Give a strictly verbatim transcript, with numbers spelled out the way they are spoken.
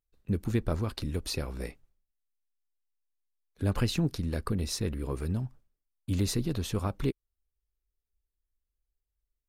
ne pouvait pas voir qu'il l'observait. L'impression qu'il la connaissait lui revenant, il essaya de se rappeler